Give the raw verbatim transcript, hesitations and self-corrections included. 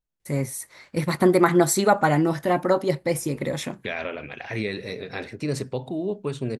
Es, es bastante más nociva para nuestra propia especie, creo yo. Claro, la malaria. el- eh, En Argentina hace poco hubo pues una